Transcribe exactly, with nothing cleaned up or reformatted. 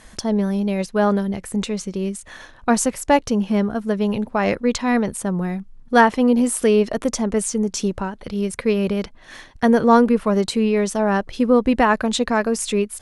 Multimillionaires' well-known eccentricities, or suspecting him of living in quiet retirement somewhere, laughing in his sleeve at the tempest in the teapot that he has created, and that long before the two years are up he will be back on Chicago streets